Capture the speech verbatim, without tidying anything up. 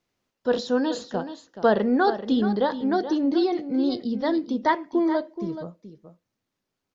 Persones que, per no tindre, no tindrien ni identitat col·lectiva.